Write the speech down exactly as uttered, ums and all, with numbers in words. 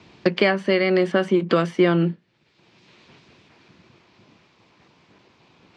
qué hacer en esa situación.